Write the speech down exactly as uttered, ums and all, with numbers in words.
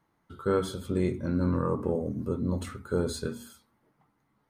Recursively enumerable but not recursive.